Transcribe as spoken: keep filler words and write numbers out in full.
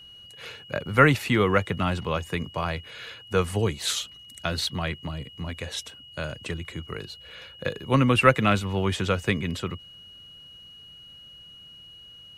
Uh, very few are recognisable, I think, by the voice, as my, my, my guest, uh, Jilly Cooper, is. Uh, one of the most recognisable voices, I think, in sort of